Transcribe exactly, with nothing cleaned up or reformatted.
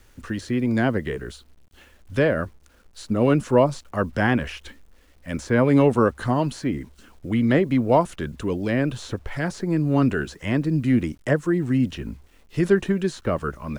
preceding navigators. There, snow and frost are banished, and sailing over a calm sea, we may be wafted to a land surpassing in wonders and in beauty every region hitherto discovered on